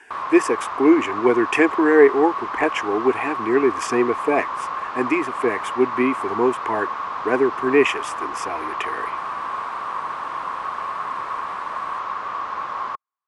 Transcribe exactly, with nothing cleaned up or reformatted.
This exclusion, whether temporary or perpetual, would have nearly the same effects, and these effects would be, for the most part, rather pernicious than salutary.